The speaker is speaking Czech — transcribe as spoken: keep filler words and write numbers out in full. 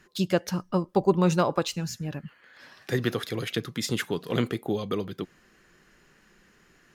tíkat pokud možno opačným směrem. Teď by to chtělo ještě tu písničku od Olympiku a bylo by to